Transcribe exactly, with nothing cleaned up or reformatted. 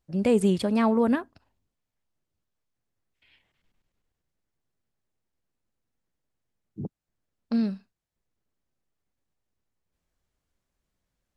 vấn đề gì cho nhau luôn á. Ừ.